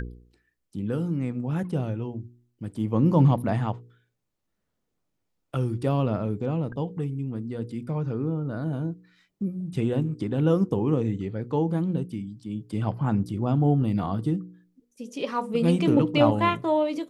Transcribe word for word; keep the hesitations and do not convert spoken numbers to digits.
Chị lớn hơn em quá trời luôn, mà chị vẫn còn học đại học. Ừ, cho là ừ cái đó là tốt đi, nhưng mà giờ chị coi thử là hả, chị đã chị đã lớn tuổi rồi thì chị phải cố gắng để chị chị chị học hành, chị qua môn này nọ chứ. Thì chị học vì những ngay cái từ mục lúc tiêu khác đầu. thôi chứ